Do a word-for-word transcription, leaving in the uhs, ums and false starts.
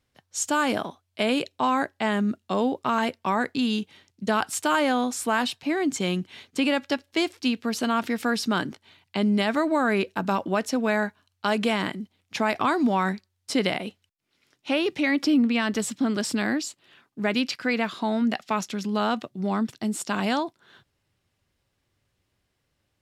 Style, A R M O I R E dot style slash parenting to get up to fifty percent off your first month and never worry about what to wear again. Try Armoire today. Hey, Parenting Beyond Discipline listeners, ready to create a home that fosters love, warmth, and style?